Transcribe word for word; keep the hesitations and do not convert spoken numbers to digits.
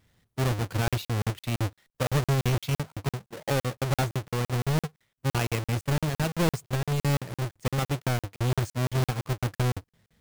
urobil krajším, lepším, pohodlnejším ako obrazne povedané na jednej strane. Na druhej strane chcem, aby tá kniha slúžila ako taká